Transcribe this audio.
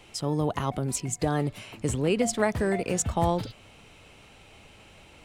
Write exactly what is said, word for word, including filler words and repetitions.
solo albums he's done. His latest record is called